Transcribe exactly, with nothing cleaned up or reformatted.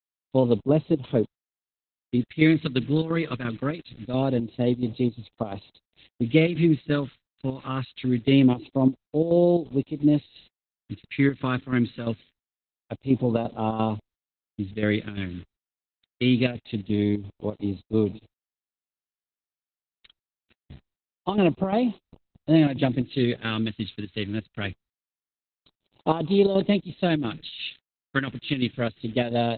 for the blessed hope, the appearance of the glory of our great God and Saviour Jesus Christ, who gave himself for us to redeem us from all wickedness and to purify for himself a people that are his very own, eager to do what is good. I'm going to pray, and then I'm going to jump into our message for this evening. Let's pray. Uh, dear Lord, thank you so much for an opportunity for us to gather